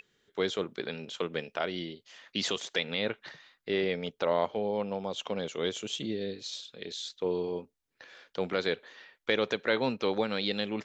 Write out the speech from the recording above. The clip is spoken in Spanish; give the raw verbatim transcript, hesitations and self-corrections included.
puede solven- solventar y, y sostener eh, mi trabajo no más con eso. Eso sí es, es todo, todo un placer. Pero te pregunto, bueno, y en el